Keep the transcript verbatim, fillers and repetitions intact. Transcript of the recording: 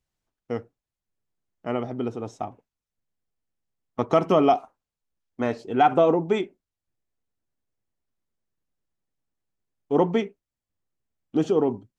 انا بحب الاسئله الصعبه. فكرت ولا لا؟ ماشي. اللاعب ده اوروبي؟ اوروبي؟ مش اوروبي؟